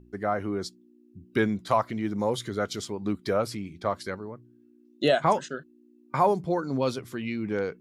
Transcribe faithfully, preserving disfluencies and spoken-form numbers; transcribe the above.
the guy who has been talking to you the most, because that's just what Luke does. He, he talks to everyone. Yeah, how, for sure. How important was it for you to